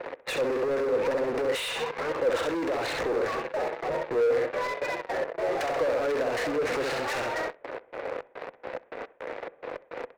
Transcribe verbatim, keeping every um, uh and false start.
shall we work with Bangladesh called Haridaspur, where Doctor Haridas lives for some time.